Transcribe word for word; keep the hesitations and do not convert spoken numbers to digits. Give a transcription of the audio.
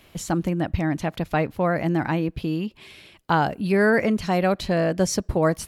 is something that parents have to fight for in their I E P. Uh, you're entitled to the supports